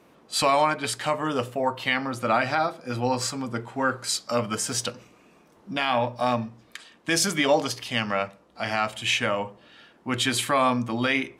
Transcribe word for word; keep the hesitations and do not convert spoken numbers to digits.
So I want to just cover the four cameras that I have, as well as some of the quirks of the system. Now, um, this is the oldest camera I have to show, which is from the late